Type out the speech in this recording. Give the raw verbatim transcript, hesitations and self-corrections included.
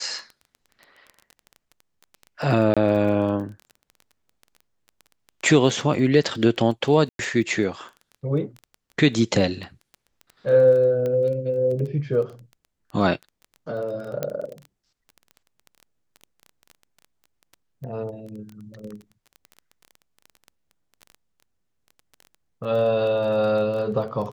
Euh, tu reçois une lettre de ton toi du futur. Oui. Que dit-elle? Euh, le futur. Ouais. Euh, euh, euh, d'accord.